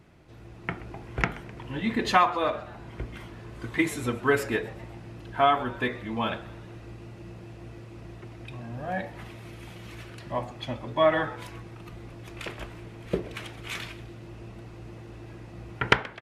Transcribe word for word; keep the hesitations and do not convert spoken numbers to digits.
Now you could chop up the pieces of brisket however thick you want it. All right, off a chunk of butter.